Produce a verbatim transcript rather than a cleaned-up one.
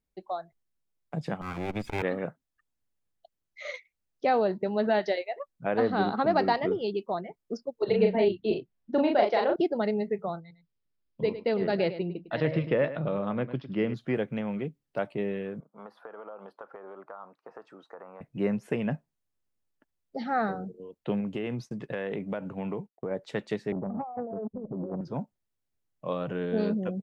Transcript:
कौन है। अच्छा हाँ, ये भी सही रहेगा। क्या बोलते हो, मजा आ जाएगा ना। अरे हाँ, हमें बिल्कुल बताना बिल्कुल। नहीं है ये कौन है, उसको बोलेंगे भाई कि तुम ही पहचानो कि तुम्हारे में से कौन है। देखते हैं ओके। उनका गैसिंग कितना अच्छा ठीक है, रहेगा। अ, हमें कुछ गेम्स भी रखने होंगे ताकि मिस फेयरवेल और मिस्टर फेयरवेल का हम कैसे चूज करेंगे, गेम्स से ही ना। हाँ। तो तुम गेम्स एक बार ढूंढो, कोई अच्छे अच्छे से एकदम गेम्स हो, और हम्म तब हम्म